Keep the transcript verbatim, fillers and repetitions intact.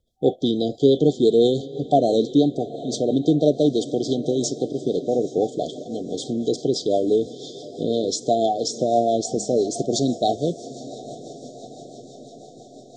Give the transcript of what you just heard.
opina que prefiere parar el tiempo y solamente un treinta y dos por ciento dice que prefiere correr como Flash. Bueno, no es un despreciable eh, esta, esta, esta, este porcentaje.